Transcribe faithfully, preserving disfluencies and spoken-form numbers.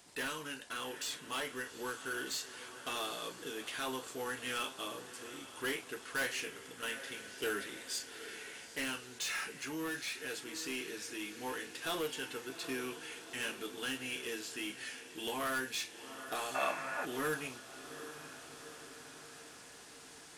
down and out migrant workers uh, in the California of the Great Depression of the nineteen thirties. And George, as we see, is the more intelligent of the two, and Lenny is the large, uh, learning